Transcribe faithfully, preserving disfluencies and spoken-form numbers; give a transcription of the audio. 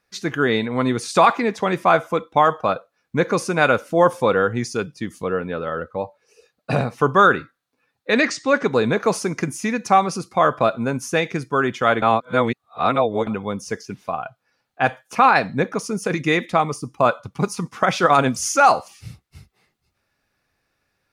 the green, and when he was stalking a twenty-five foot par putt, Mickelson had a four footer. He said two footer in the other article for birdie. Inexplicably, Mickelson conceded Thomas's par putt and then sank his birdie try to oh, no, we I know one to win six and five. At the time, Mickelson said he gave Thomas the putt to put some pressure on himself.